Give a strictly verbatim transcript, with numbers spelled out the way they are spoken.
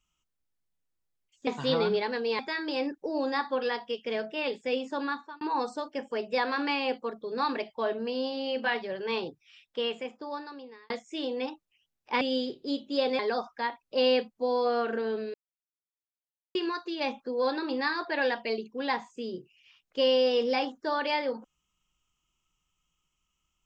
El cine, Ajá. mira, mi amiga, también una por la que creo que él se hizo más famoso, que fue Llámame por tu nombre, Call Me by Your Name, que ese estuvo nominado al cine y, y tiene el Oscar eh, por um, Timothy estuvo nominado, pero la película sí, que es la historia de un